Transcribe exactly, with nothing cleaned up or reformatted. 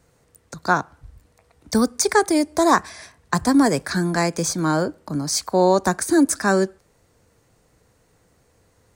とか、どっちかと言ったら頭で考えてしまう、この思考をたくさん使う